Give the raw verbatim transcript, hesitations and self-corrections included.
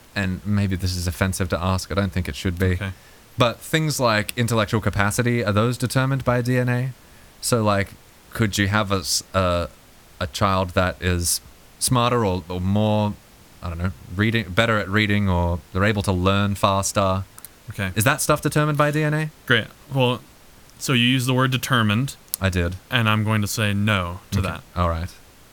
and maybe this is offensive to ask, I don't think it should be, okay. but things like intellectual capacity, are those determined by D N A? So, like, could you have a, a, a child that is smarter or, or more, I don't know, reading, better at reading, or they're able to learn faster? Okay. Is that stuff determined by D N A? Great. Well, so you used the word determined. I did. And I'm going to say no to okay. that. All right.